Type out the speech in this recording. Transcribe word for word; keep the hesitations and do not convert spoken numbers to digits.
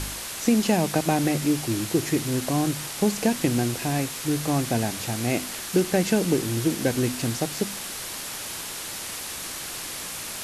Xin chào các ba mẹ yêu quý của chuyện nuôi con, podcast về mang thai, nuôi con và làm cha mẹ, được tài trợ bởi ứng dụng đặt lịch chăm sóc sức